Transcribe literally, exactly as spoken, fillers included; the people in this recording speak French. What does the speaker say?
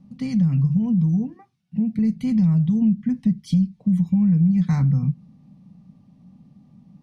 Doté d'un grand dôme, complété d'un dôme plus petit couvrant le mihrab.